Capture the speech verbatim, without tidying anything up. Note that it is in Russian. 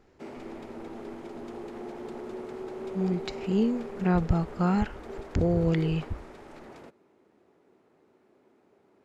мультфильм робокар поли